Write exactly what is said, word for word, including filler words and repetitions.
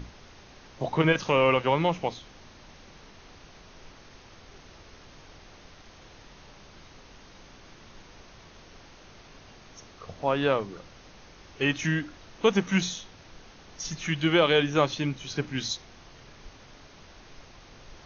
Pour connaître euh, l'environnement, je pense. Incroyable. Et tu... Toi, t'es plus... Si tu devais réaliser un film, tu serais plus...